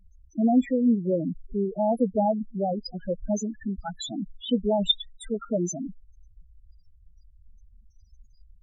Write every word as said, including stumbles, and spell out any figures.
On entering the room, through all the dead white of her present complexion, she blushed to a crimson.